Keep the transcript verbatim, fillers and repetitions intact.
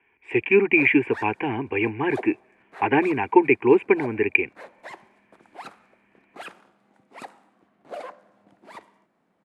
Security இஷ்யூஸை பார்த்தா பயமா இருக்கு. அதான் என் அக்கௌண்ட்டை க்ளோஸ் பண்ண வந்திருக்கேன்.